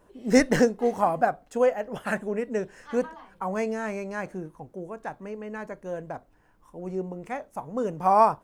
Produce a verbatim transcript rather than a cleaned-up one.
นิดนึงกูขอแบบช่วยแอดวานซ์กูนิดนึงคือเอาง่ายๆง่ายๆคือของกูก็จัดไม่ไม่น่าจะเกินแบบกูยืมมึงแค่ สองหมื่น พอ